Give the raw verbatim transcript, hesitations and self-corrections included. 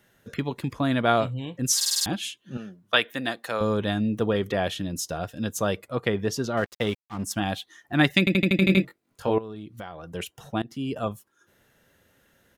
people complain about mm-hmm. in Smash, mm. like the netcode and the wave dashing and stuff. And it's like, okay, this is our take on Smash. And I think totally valid. There's plenty of